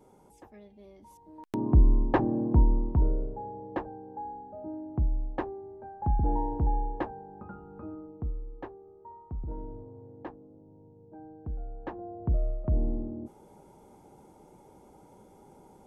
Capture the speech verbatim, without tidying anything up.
for this.